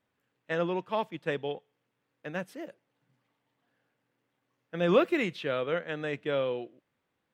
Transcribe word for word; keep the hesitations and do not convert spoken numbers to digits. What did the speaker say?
and a little coffee table, and that's it. And they look at each other and they go,